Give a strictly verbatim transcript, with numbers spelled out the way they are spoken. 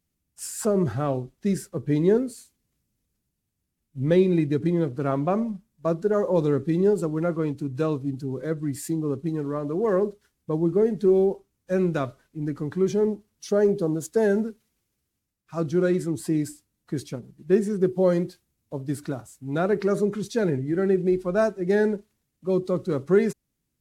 somehow these opinions, mainly the opinion of the Rambam, but there are other opinions, and we're not going to delve into every single opinion around the world, but we're going to end up in the conclusion trying to understand how Judaism sees Christianity. This is the point of this class, not a class on Christianity. You don't need me for that. Again, go talk to a priest.